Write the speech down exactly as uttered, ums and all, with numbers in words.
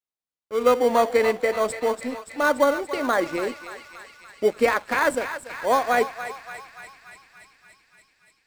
O lobo mal querendo pegar os porquinhos, mas agora não tem mais jeito. Porque a casa, ó, ó,